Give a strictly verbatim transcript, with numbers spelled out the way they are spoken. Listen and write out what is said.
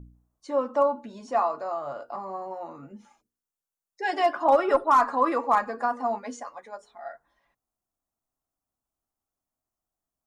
就都比较的，嗯，对对，口语化，口语化。就刚才我没想到这个词儿。